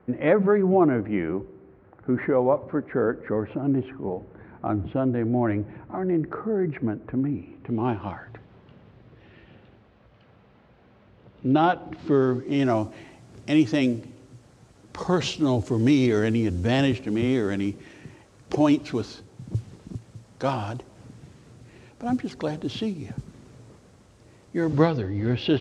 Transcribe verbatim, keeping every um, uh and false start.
And every one of you who show up for church or Sunday school on Sunday morning are an encouragement to me, to my heart. Not for, you know, anything personal for me or any advantage to me or any points with God, but I'm just glad to see you. You're a brother, you're a sister.